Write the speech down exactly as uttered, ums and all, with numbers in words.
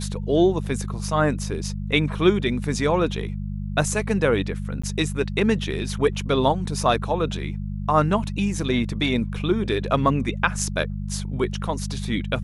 to all the physical sciences, including physiology. A secondary difference is that images which belong to psychology are not easily to be included among the aspects which constitute a